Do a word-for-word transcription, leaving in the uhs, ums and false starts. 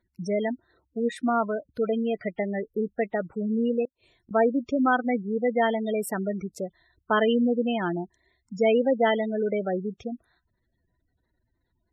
ജലം, ഊഷ്മാവ് തുടങ്ങിയ ഘട്ടങ്ങൾ ഉൾപ്പെട്ട ഭൂമിയിലെ വൈവിധ്യമാർന്ന ജീവജാലങ്ങളെ സംബന്ധിച്ച് പറയുന്നതിനെയാണ് ജൈവജാലങ്ങളുടെ വൈവിധ്യം